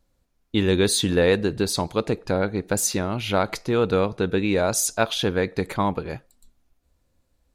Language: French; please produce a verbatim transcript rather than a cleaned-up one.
Il reçut l'aide de son protecteur et patient Jacques Théodore de Bryas, archevêque de Cambrai.